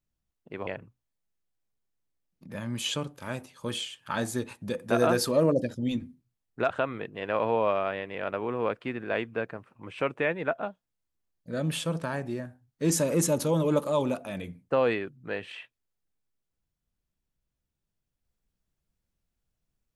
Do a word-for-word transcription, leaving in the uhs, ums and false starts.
يبقى يعني. ده مش شرط، عادي خش عايز. ده ده, ده, ده لا سؤال ولا تخمين؟ لا خمن يعني، هو هو يعني انا بقول هو اكيد اللعيب ده كان في... مش شرط يعني، لا. لا مش شرط، عادي يعني، اسأل اسأل سؤال وانا اقول لك اه ولا يا نجم. طيب ماشي.